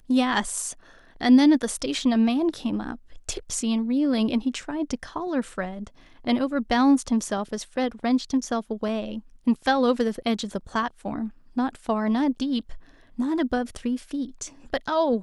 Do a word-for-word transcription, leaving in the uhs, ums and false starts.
Yes. And then at the station a man came up, tipsy and reeling, and he tried to collar Fred, and overbalanced himself as Fred wrenched himself away, and fell over the edge of the platform. Not far, not deep, not above three feet. But oh!